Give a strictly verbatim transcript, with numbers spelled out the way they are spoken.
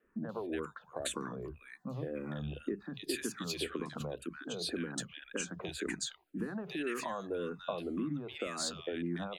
never works properly, uh-huh. and it's just, it's just really difficult to manage, to, to manage as a consumer. Then if you're on the on the media side and you have